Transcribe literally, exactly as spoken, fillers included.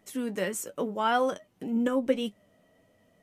through this while nobody